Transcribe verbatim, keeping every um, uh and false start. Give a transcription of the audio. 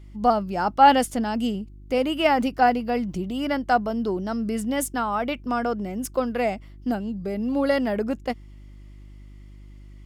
ಒಬ್ಬ ವ್ಯಾಪಾರಸ್ಥನಾಗಿ, ತೆರಿಗೆ ಅಧಿಕಾರಿಗಳ್ ದಿಢೀರಂತ ಬಂದು ನಮ್ ಬಿಸ್ನೆಸ್‌ನ ಆಡಿಟ್ ಮಾಡೋದ್ ನೆನ್ಸ್‌ಕೊಂಡ್ರೆ ನಂಗ್ ಬೆನ್ಮೂಳೆ ನಡುಗುತ್ತೆ.